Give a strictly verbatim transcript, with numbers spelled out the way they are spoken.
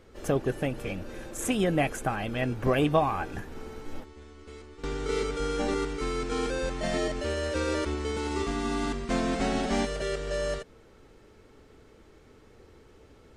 Toku Thinking. See you next time, and brave on!